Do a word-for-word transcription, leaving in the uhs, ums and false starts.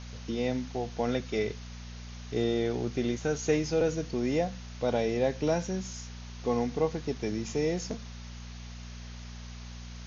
tiempo, ponle que eh, utilizas seis horas de tu día para ir a clases con un profe que te dice eso,